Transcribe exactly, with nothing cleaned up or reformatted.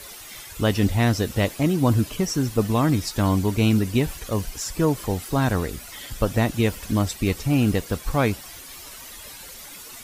Legend has it that anyone who kisses the Blarney Stone will gain the gift of skillful flattery, but that gift must be attained at the price